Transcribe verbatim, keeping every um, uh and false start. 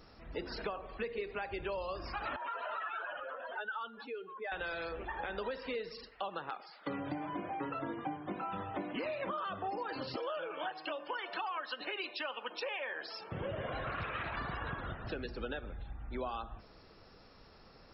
It's got flicky-flacky doors, an untuned piano, and the whiskey's on the house. Yeehaw, boys, a saloon! Let's go play cards and hit each other with chairs! So, Mister Benevolent, you are